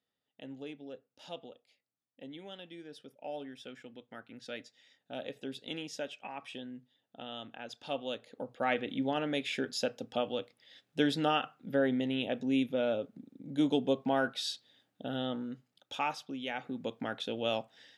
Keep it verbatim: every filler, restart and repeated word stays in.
and label it public. And you want to do this with all your social bookmarking sites. Uh, if there's any such option um, as public or private, you want to make sure it's set to public. There's not very many. I believe uh, Google Bookmarks, um, possibly Yahoo Bookmarks as well.